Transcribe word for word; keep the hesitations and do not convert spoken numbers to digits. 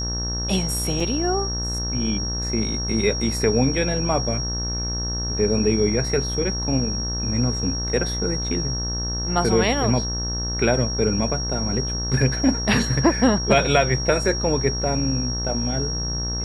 ¿En serio? Sí, sí, y, y según yo en el mapa, de donde digo yo hacia el sur es como menos de un tercio de Chile. Más o Pero el, el menos. mapa, claro, pero el mapa está mal hecho. La- las distancias como que están tan mal